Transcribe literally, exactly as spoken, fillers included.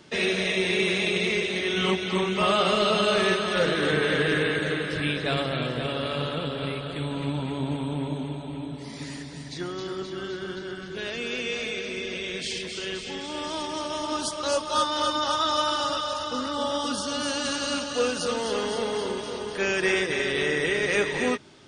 लुकमाए पर खिलाए क्यों जान गए इश्क़ मुस्तफ़ा रोज़ फ़ज़ो करे खुद